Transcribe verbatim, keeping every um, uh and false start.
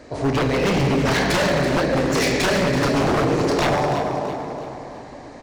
وهو جميعه الأحكام التي تحتاج إلى هو الإطلاق